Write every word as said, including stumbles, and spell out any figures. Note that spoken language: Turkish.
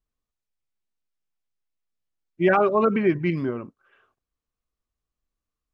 Yani olabilir, bilmiyorum.